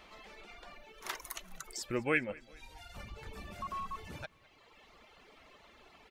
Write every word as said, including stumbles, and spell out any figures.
Spróbujmy.